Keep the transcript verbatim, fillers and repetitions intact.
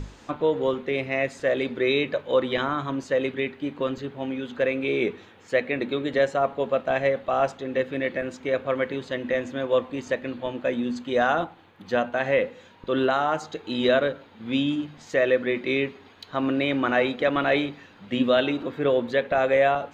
को बोलते हैं सेलिब्रेट, और यहाँ हम सेलिब्रेट की कौन सी फॉर्म यूज़ करेंगे? सेकंड, क्योंकि जैसा आपको पता है पास्ट इंडेफिनिट टेंस के अफर्मेटिव सेंटेंस में वर्ब की सेकंड फॉर्म का यूज़ किया जाता है। तो लास्ट ईयर वी सेलिब्रेटेड, हमने मनाई, क्या मनाई? दिवाली। तो फिर ऑब्जेक्ट आ गया